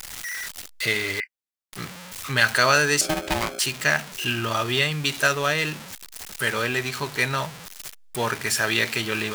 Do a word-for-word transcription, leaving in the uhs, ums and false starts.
eh, me acaba de decir que la chica lo había invitado a él, pero él le dijo que no porque sabía que yo le iba